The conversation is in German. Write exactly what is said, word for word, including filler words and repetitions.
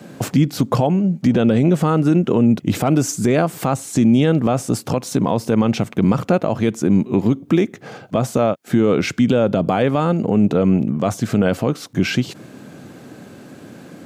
auf die zu kommen, die dann dahin gefahren sind. Und ich fand es sehr faszinierend, was es trotzdem aus der Mannschaft gemacht hat, auch jetzt im Rückblick, was da für Spieler dabei waren und ähm, was die für eine Erfolgsgeschichte